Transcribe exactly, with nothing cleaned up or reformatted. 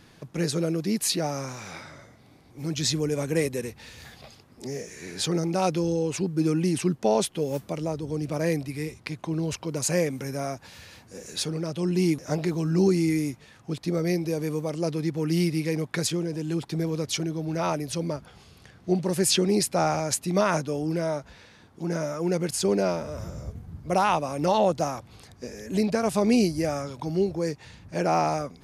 Ho preso la notizia, non ci si voleva credere. Eh, sono andato subito lì sul posto, ho parlato con i parenti che, che conosco da sempre, da, eh, sono nato lì, anche con lui ultimamente avevo parlato di politica in occasione delle ultime votazioni comunali, insomma un professionista stimato, una, una, una persona brava, nota, eh, l'intera famiglia comunque era